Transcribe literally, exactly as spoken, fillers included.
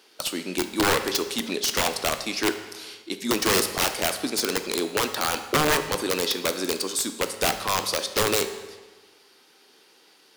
That's where you can get your official Keeping It Strong style t-shirt. If you enjoy this podcast, please consider making a one-time or monthly donation by visiting social suplex dot com slash donate.